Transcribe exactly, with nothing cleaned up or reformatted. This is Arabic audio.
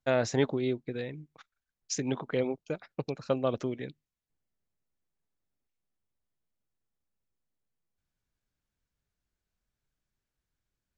اساميكوا ايه وكده يعني، سنكوا كام وبتاع. ودخلنا على طول يعني.